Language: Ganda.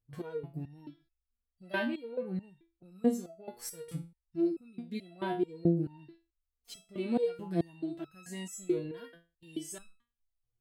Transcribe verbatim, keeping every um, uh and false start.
mutwalo gumu ng'abiri mu lumu omwezi ogwokusatu mu nkumi bbiri mu abiri mu gumu Kipulimo yavuganya mu mpaka z'ensi yonna eza